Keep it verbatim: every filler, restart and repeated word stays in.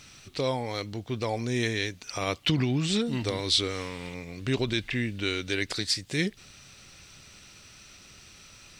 Temps, beaucoup d'années à Toulouse, mmh. dans un bureau d'études d'électricité.